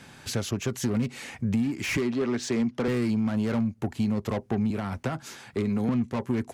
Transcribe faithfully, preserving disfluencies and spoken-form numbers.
queste associazioni di sceglierle sempre in maniera un pochino troppo mirata e non proprio